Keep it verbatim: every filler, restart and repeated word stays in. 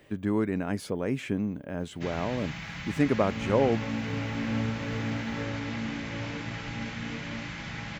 to do it in isolation as well. And you think about Job.